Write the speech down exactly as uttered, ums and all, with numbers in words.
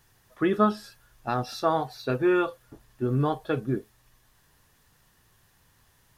Prevost a sans saveur de Montagu.